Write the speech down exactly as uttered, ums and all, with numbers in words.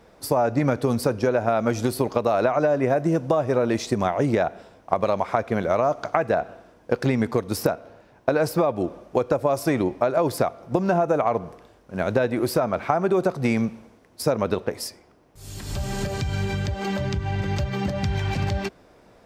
صادمة سجلها مجلس القضاء الأعلى لهذه الظاهرة الاجتماعية عبر محاكم العراق عدا إقليم كردستان. الأسباب والتفاصيل الأوسع ضمن هذا العرض، من إعداد أسامة الحامد وتقديم سرمد القيسي.